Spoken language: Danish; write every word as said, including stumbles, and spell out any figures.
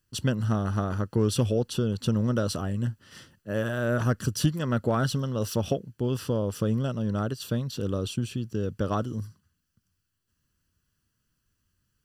mænd har, har, har gået så hårdt til, til nogle af deres egne. Uh, har kritikken af Maguire simpelthen været for hård, både for, for England og Uniteds fans, eller synes I, det er berettiget?